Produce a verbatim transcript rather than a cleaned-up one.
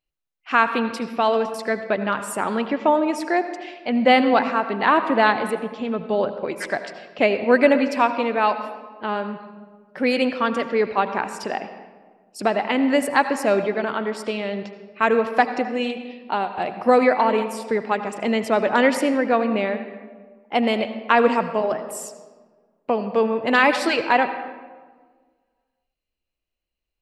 having to follow a script but not sound like you're following a script. And then what happened after that is it became a bullet point script. Okay, we're going to be talking about um, creating content for your podcast today. So by the end of this episode, you're going to understand how to effectively uh, grow your audience for your podcast. And then so I would understand we're going there, and then I would have bullets. Boom, boom, boom. And I actually, I don't,